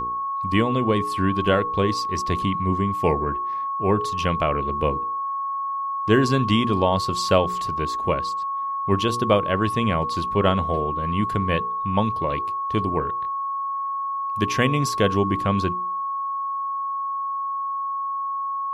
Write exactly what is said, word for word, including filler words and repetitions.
The only way through the dark place is to keep moving forward, or to jump out of the boat. There is indeed a loss of self to this quest, where just about everything else is put on hold and you commit, monk-like, to the work. The training schedule becomes a